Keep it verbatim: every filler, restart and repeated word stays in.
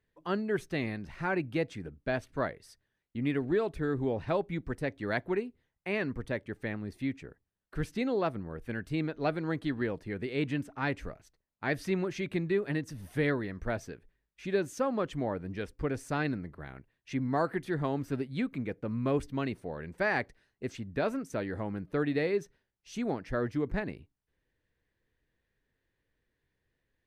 understands how to get you the best price. You need a realtor who will help you protect your equity and protect your family's future. Christina Leavenworth and her team at Levin Rinke Realty are the agents I trust. I've seen what she can do, and it's very impressive. She does so much more than just put a sign in the ground. She markets your home so that you can get the most money for it. In fact, if she doesn't sell your home in thirty days, she won't charge you a penny.